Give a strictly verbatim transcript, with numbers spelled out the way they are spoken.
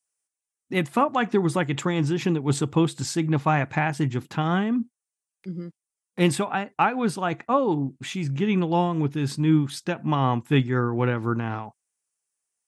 it felt like there was like a transition that was supposed to signify a passage of time. Mm-hmm. And so I, I was like, oh, she's getting along with this new stepmom figure or whatever now.